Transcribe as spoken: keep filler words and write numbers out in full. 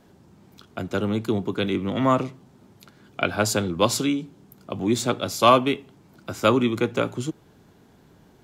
Antara mereka merupakan Ibn Umar, Al-Hasan Al-Basri, Abu Ishaq As-Sabi', Al-Thawri berkata, aku suka